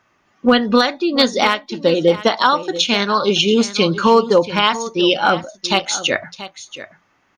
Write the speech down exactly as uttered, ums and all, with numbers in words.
When blending is activated, the alpha channel is used to encode the opacity of texture.